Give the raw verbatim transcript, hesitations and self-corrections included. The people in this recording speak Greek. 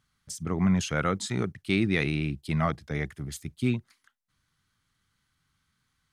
στην προηγούμενη σου ερώτηση ότι και η ίδια η κοινότητα, η ακτιβιστική,